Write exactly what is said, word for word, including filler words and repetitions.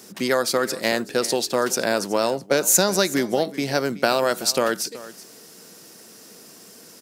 B R starts and pistol starts as well. But it sounds like we won't be having battle rifle starts